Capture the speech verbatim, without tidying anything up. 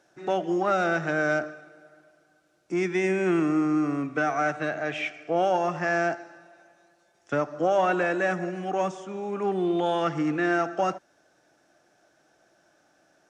طغواها إذ انبعث أشقاها فقال لهم رسول الله ناقة